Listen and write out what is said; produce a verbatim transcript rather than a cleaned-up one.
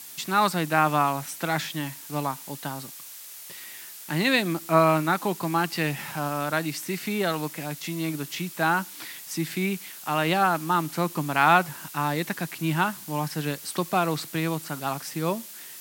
naozaj dával strašne veľa otázok. A neviem, nakoľko máte radi sci-fi, alebo či niekto číta sci-fi, ale ja mám celkom rád a je taká kniha, volá sa, že Stopárov sprievodca galaxiou.